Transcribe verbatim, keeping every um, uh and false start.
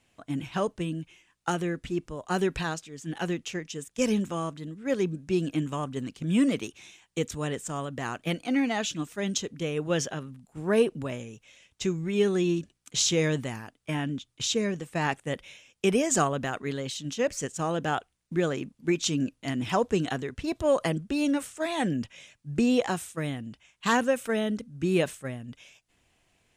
and helping other people, other pastors and other churches get involved in really being involved in the community. It's what it's all about. And International Friendship Day was a great way to really share that and share the fact that it is all about relationships. It's all about really reaching and helping other people and being a friend. Be a friend. Have a friend. Be a friend.